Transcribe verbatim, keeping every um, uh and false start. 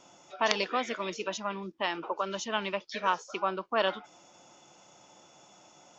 Fare le cose come si facevano un tempo, quando c'erano i vecchi passi, quando qua era tut